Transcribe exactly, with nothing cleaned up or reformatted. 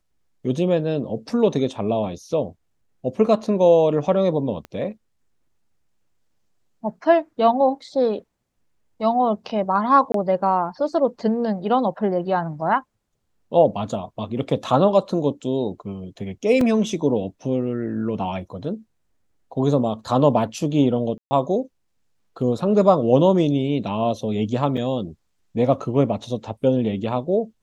요즘에는 어플로 되게 잘 나와 있어. 어플 같은 거를 활용해 보면 어때? 어플? 영어 혹시 영어 이렇게 말하고 내가 스스로 듣는 이런 어플 얘기하는 거야? 어, 맞아. 막 이렇게 단어 같은 것도 그 되게 게임 형식으로 어플로 나와 있거든? 거기서 막 단어 맞추기 이런 것도 하고, 그 상대방 원어민이 나와서 얘기하면 내가 그거에 맞춰서 답변을 얘기하고,